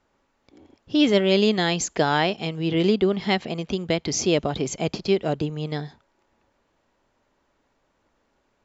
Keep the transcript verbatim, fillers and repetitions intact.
he is A really nice guy and we really don't have anything bad to say about his attitude or demeanour